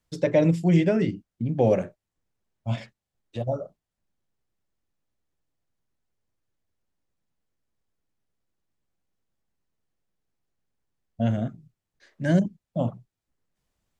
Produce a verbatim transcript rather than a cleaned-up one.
você tá querendo fugir dali, ir embora. Ah, já, aham. Não, não.